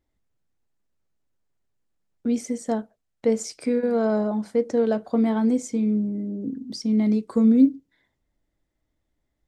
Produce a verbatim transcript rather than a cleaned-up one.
Oui, c'est ça. Parce que, euh, en fait, euh, la première année, c'est une, c'est une année commune.